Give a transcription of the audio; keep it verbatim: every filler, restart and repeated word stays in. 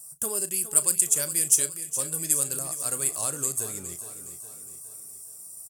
మొట్టమొదటి ప్రపంచ ఛాంపియన్షిప్ పంతొమ్మిది వందల అరవై ఆరులో జరిగింది.